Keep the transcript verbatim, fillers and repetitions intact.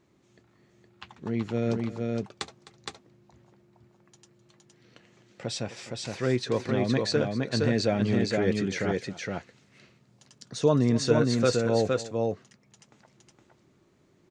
reverb, reverb. Press F, press F three to open our mixer, our mixer, and here's our newly created, created track. So on the inserts, first of all, first of all,